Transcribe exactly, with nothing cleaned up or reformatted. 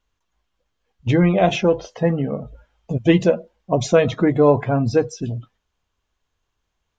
During Ashot's tenure, the Vita of Saint Grigol Khandzadzel.